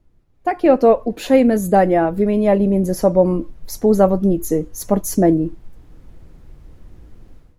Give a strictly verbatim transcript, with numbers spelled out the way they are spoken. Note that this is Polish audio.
"Takie oto uprzejme zdania wymieniali między sobą współzawodnicy, sportsmeni."